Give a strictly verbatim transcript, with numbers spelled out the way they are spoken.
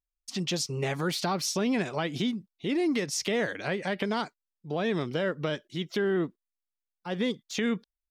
just never stopped slinging it. Like he, he didn't get scared. I, I cannot blame him there, but he threw, I think, two